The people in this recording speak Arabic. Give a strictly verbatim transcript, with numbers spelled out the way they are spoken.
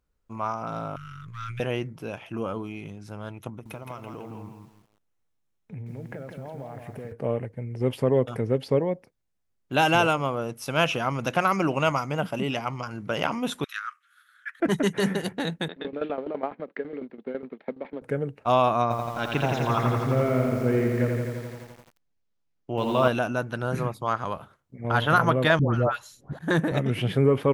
مع مع أمير عيد حلوة قوي، زمان كان بيتكلم عن الأم. ممكن اسمعه مع فتات، اه لكن زاب ثروت آه. كذاب ثروت. لا لا لا، لا. ما بتسمعش يا عم، ده كان عامل أغنية مع أمينة خليل يا عم عن الباقي، يا عم اسكت يا عم. الاغنيه اللي عاملها مع احمد كامل، انت بتهيألي انت بتحب احمد كامل. اه اه، اكيد هسمعها. اسمها زي الجنة. والله لا لا، ده انا لازم اسمعها بقى اه عشان احمد عاملها كامل بس. لا مش عشان زاب